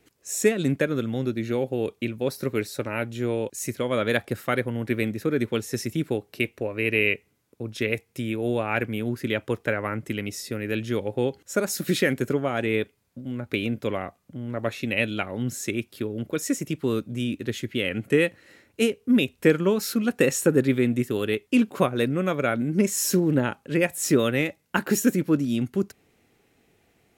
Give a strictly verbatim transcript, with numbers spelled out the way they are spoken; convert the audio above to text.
Se all'interno del mondo di gioco il vostro personaggio si trova ad avere a che fare con un rivenditore di qualsiasi tipo che può avere oggetti o armi utili a portare avanti le missioni del gioco, sarà sufficiente trovare una pentola, una bacinella, un secchio, un qualsiasi tipo di recipiente e metterlo sulla testa del rivenditore, il quale non avrà nessuna reazione a questo tipo di input.